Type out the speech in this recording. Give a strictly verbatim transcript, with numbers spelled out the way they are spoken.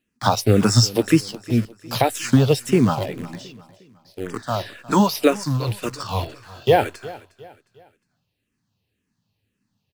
passen. Und das ist wirklich ein krass schweres Thema eigentlich. Total. Loslassen und Vertrauen. Ja.